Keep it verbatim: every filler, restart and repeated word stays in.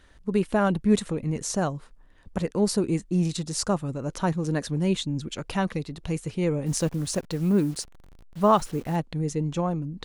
will be found beautiful in itself, but it also is easy to discover that the titles and explanations which are calculated to place the hero in certain receptive moods vastly add to his enjoyment.